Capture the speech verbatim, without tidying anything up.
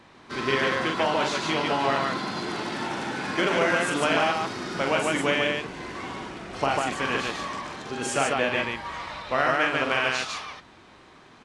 Here, good ball by Shaquille Moore. Good awareness and layup by Wesley Wade. Classy finish to the side netting. By our man of the match.